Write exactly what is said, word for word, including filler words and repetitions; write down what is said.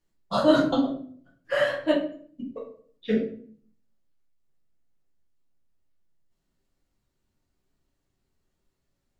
就